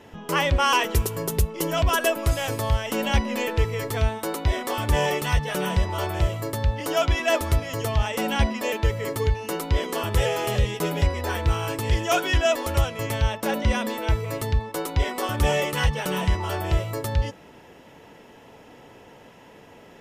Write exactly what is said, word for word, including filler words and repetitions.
ai maju inyobale muneno ina kinedekeka e mame ina jana e mame inyobile munijo ina kinedeke koni e mame ine make dai mani inyobile munoni atati aminake e mame ina jana e mame